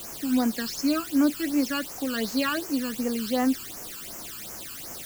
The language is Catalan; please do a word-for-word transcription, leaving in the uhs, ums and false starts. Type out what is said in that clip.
documentació, no té visat col·legial i de diligència.